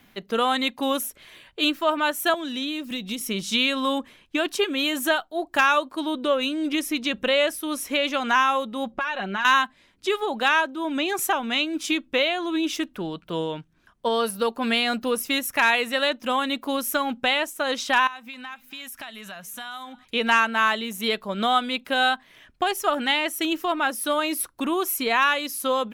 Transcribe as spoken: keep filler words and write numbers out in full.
eletrônicos, informação livre de sigilo e otimiza o cálculo do Índice de Preços Regional do Paraná, divulgado mensalmente pelo Instituto. Os documentos fiscais eletrônicos são peça-chave na fiscalização e na análise econômica, pois fornecem informações cruciais sobre